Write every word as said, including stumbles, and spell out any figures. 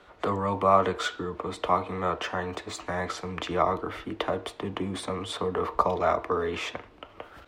The robotics group was talking about trying to snag some geography types to do some sort of collaboration.